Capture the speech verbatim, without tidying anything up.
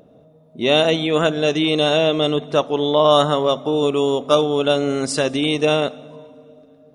يا أيها الذين آمنوا اتقوا الله وقولوا قولا سديدا